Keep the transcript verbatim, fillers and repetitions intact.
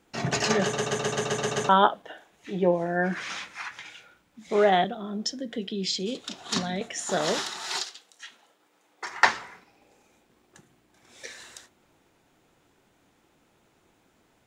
Just pop your bread onto the cookie sheet like so.